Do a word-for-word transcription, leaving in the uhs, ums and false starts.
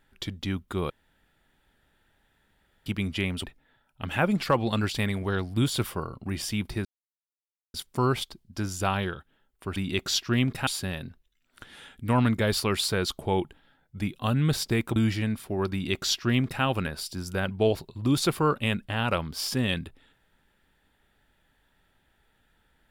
to do good. Keeping James, I'm having trouble understanding where Lucifer received his first desire for the extreme sin. Norman Geisler says, quote, "The unmistakable illusion for the extreme Calvinist is that both Lucifer and Adam sinned